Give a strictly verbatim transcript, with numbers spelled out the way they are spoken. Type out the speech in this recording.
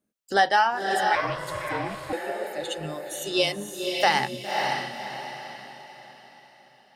Vlada is married to local professional Cien Pham.